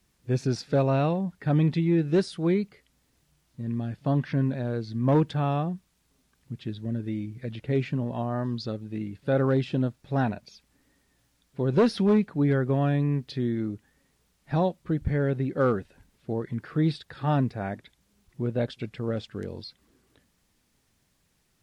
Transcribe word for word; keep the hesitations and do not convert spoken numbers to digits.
This is Phil L. coming to you this week in my function as MOTAW, which is one of the educational arms of the Federation of Planets. For this week, we are going to help prepare the Earth for increased contact with extraterrestrials.